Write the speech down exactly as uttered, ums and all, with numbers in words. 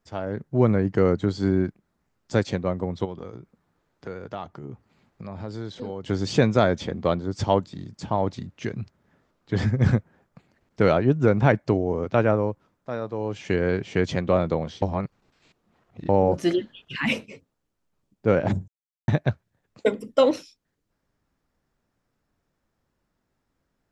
才问了一个就是在前端工作的的大哥，然后他是嗯，说就是现在的前端就是超级超级卷，就是对啊，因为人太多了，大家都大家都学学前端的东西，好像哦我直接离开，对，选不动。